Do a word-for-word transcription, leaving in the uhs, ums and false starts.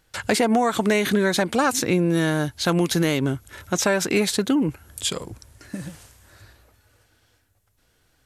Als jij morgen om negen uur zijn plaats in uh, zou moeten nemen, wat zou je als eerste doen? Zo.